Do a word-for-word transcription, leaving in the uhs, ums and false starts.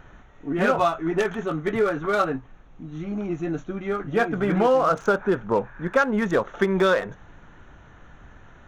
We you have uh, we have this on video as well, and Genie is in the studio. Genie you have to be more assertive, bro. You can't use your finger and